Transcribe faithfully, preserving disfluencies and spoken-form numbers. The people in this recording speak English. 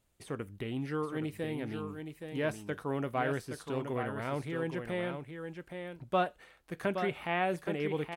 sort of danger sort or anything. Danger I mean, or anything. Yes, I mean, the coronavirus yes, is the still coronavirus going around here in Japan. Around here in Japan, but the country but has the country been able to